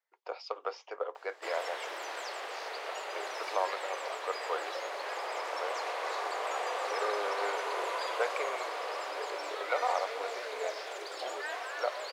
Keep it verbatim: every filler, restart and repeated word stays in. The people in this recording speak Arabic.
تحصل بس تبقى بجد يعني عشان تطلع منها بأفكار كويسة. أه لكن اللي أنا أعرفه إن في ناس بتقول لأ